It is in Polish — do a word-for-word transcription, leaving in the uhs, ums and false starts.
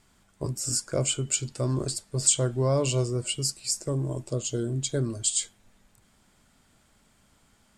Odzyskawszy przytomność, spostrzegła, że ze wszystkich stron otacza ją ciemność.